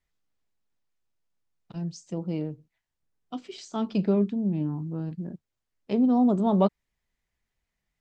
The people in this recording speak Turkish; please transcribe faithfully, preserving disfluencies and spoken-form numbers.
I'm still here. Afiş sanki gördün mü ya böyle? Emin olmadım ama